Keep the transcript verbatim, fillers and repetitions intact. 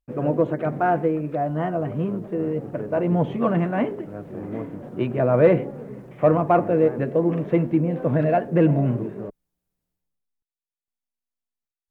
como cosa capaz de ganar a la gente, de despertar emociones en la gente, y que a la vez forma parte de, de todo un sentimiento general del mundo.